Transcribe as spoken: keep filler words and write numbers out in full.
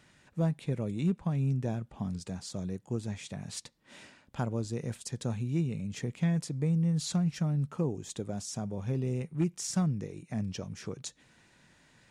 و کرایه پایین در پانزده سال گذشته است. پرواز افتتاحیه این شرکت بین سانشاین کوست و سواحل ویت ساندی انجام شد.